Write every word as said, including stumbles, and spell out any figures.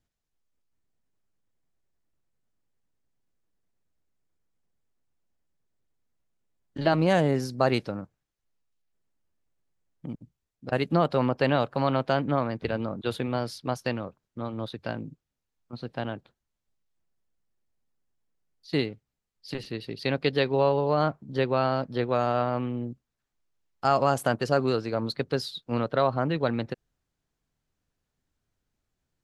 La mía es barítono. Mm. Barí- no, tomo tenor, como no tan, no, mentiras, no, yo soy más, más tenor, no, no soy tan, no soy tan alto. Sí, sí, sí, sí, sino que llegó a, llegó a, llegó a, mm, a bastantes agudos, digamos que pues uno trabajando igualmente